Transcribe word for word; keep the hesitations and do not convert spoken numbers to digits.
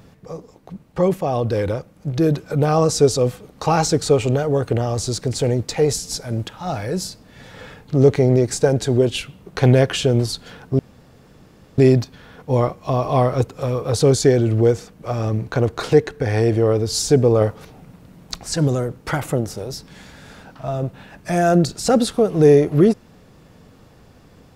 profile data, did analysis of classic social network analysis concerning tastes and ties, looking the extent to which connections lead or are, are uh, associated with um, kind of clique behavior or the similar, similar preferences. Um, and subsequently,